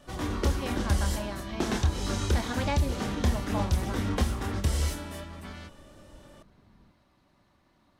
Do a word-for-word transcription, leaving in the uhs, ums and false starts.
โอเคค่ะจะพยายามให้นะคะแต่ถ้าไม่ได้จริงๆพี่ยกฟ้องได้ไหม